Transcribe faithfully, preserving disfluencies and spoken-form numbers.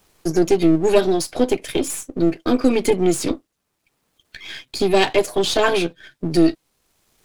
se doter d'une gouvernance protectrice, donc un comité de mission, qui va être en charge de